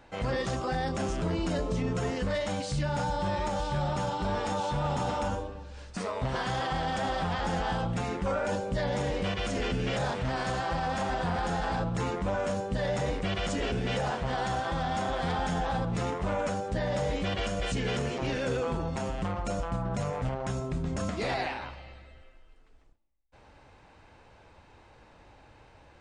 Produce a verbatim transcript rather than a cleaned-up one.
Pleasure, gladness, glee, and jubilation. So happy birthday to you. Happy birthday to you. Happy birthday to you. Yeah.